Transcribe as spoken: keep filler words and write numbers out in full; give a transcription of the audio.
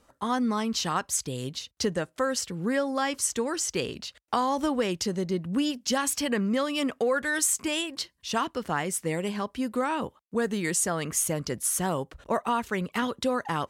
online shop stage to the first real-life store stage, all the way to the did we just hit a million orders stage. Shopify's there to help you grow. Whether you're selling scented soap or offering outdoor outfits